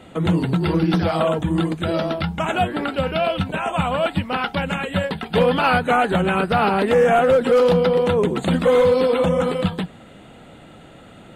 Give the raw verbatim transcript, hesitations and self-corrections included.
Òrìṣà òbúrúkẹ́. Balógun dòdò ń dáwà ó sì máa pẹ́ láyé. Mo máa ka jọ̀nà sáàyé ẹrójó síkó.